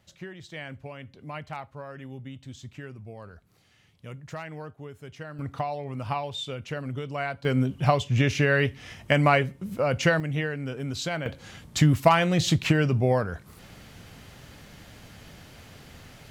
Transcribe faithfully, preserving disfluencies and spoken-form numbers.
Security standpoint, my top priority will be to secure the border. You know, try and work with uh, Chairman McCall in the House, uh, Chairman Goodlatte in the House Judiciary, and my uh, chairman here in the in the Senate to finally secure the border.